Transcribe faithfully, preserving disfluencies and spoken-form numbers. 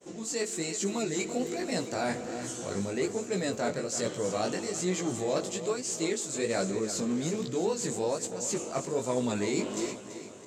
os efeitos de uma lei complementar. Ora, uma lei complementar, para ser aprovada, ela exige o voto de dois terços dos vereadores. São no mínimo doze votos para se aprovar uma lei